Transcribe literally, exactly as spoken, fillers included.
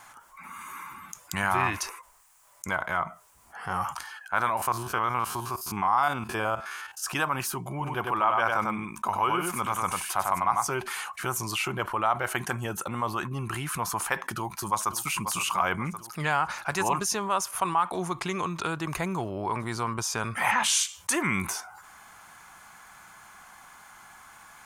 Ja. Wild. Ja, ja. Ja. Er hat dann auch versucht, er hat versucht, das zu malen. Der, es geht aber nicht so gut. Und der Polarbär hat dann geholfen und hat das dann total vermasselt. Ich finde das dann so schön. Der Polarbär fängt dann hier jetzt an, immer so in den Brief noch so fett gedruckt, so was dazwischen zu schreiben. Ja, hat jetzt und, ein bisschen was von Marc-Uwe Kling und äh, dem Känguru irgendwie so ein bisschen. Ja, stimmt.